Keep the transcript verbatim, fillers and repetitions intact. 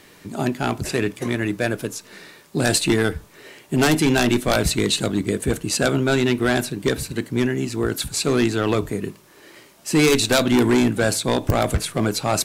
uncompensated community benefits last year. In nineteen ninety-five, C H W gave fifty-seven million dollars in grants and gifts to the communities where its facilities are located. C H W reinvests all profits from its hospitals